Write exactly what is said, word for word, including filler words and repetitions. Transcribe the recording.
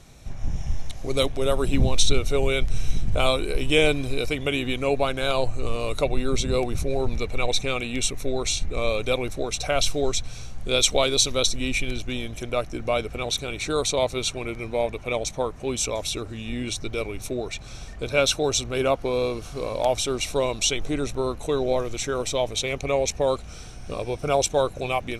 whatever he wants to fill in. Now, again, I think many of you know by now, uh, a couple years ago we formed the Pinellas County Use of Force, uh, Deadly Force Task Force. That's why this investigation is being conducted by the Pinellas County Sheriff's Office when it involved a Pinellas Park police officer who used the deadly force. The task force is made up of uh, officers from Saint Petersburg, Clearwater, the Sheriff's Office, and Pinellas Park. Uh, but Pinellas Park will not be